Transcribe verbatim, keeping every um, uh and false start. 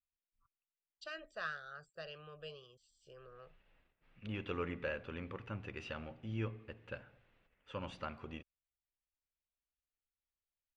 Senza staremmo benissimo. Io te lo ripeto, l'importante è che siamo io e te. Sono stanco di